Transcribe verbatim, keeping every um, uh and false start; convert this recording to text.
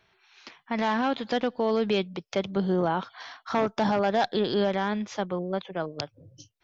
Алааһа утутар укуолу биэрбиттэр быһыылаах, халтаһалара ыараан сабылла тураллар